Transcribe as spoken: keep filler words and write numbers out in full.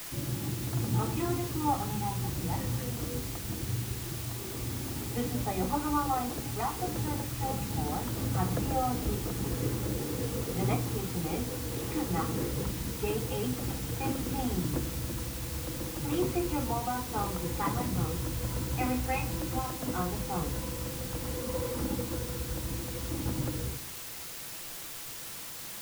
ご協力をお願いいたします。This is the Yokohama Line Rapid Service Train for Hachioji. The next station is Kikuna, Gate eight fifteen. Please set your mobile phone to silent mode and refrain from talking on the phone.